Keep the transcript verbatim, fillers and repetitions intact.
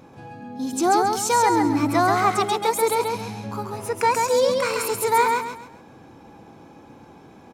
異常気象の謎をはじめとする小難しい解説は